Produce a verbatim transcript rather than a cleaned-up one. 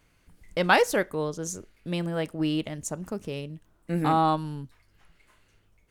in my circles is mainly like weed and some cocaine. Mm-hmm. Um,